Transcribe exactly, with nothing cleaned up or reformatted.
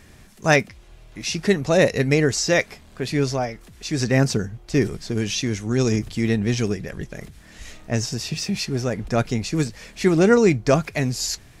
like, she couldn't play it. It made her sick because she was like, she was a dancer too, so it was, she was really cued in visually to everything, and so she, she was like ducking. She was she would literally duck and